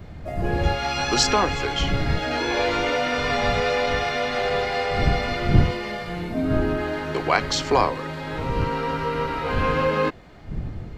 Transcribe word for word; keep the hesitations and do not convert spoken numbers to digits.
The starfish. The wax flower.